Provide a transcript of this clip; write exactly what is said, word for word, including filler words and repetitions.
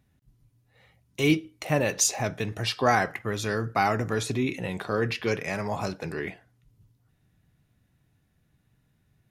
Eight tenets have been prescribed to preserve biodiversity and encourage good animal husbandry.